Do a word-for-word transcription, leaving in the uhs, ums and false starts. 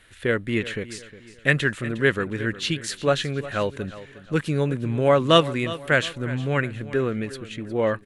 Fair Beatrix entered from the river with her cheeks flushing with health, and looking only the more lovely and fresh for the mourning habiliments which she wore.